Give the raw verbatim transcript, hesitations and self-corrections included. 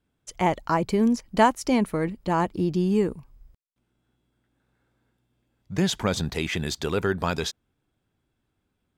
at i tunes dot stanford dot e d u. This presentation is delivered by the